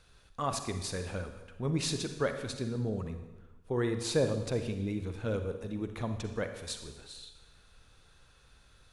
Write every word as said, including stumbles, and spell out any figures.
"Ask him," said Herbert, "when we sit at breakfast in the morning," for he had said on taking leave of Herbert that he would come to breakfast with us.